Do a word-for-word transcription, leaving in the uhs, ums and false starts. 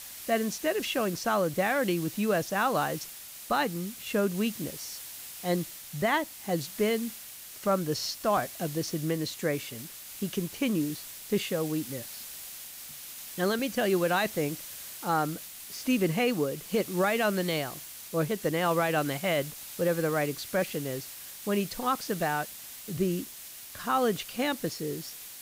that instead of showing solidarity with U S allies, Biden showed weakness. And that has been from the start of this administration. He continues to show weakness. Now, let me tell you what I think um, Stephen Haywood hit right on the nail, or hit the nail right on the head, whatever the right expression is, when he talks about the college campuses